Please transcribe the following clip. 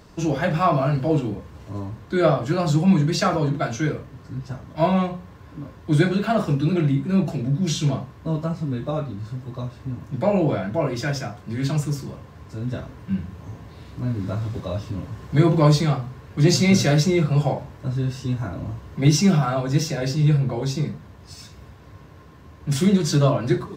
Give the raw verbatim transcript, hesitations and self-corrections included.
我说我害怕嘛，让你抱着我。嗯，对啊，我就当时后面我就被吓到，我就不敢睡了。真的假的？啊、嗯，我昨天不是看了很多那个离那个恐怖故事吗？那我当时没抱你，你是不高兴吗？你抱了我呀，你抱了一下下，你就去上厕所了。真的假的？嗯，那你当时不高兴了？没有不高兴啊，我今天今天起来心情很好。但是心寒了？没心寒啊，我今天起来心情很高兴。你所以你就知道了，你这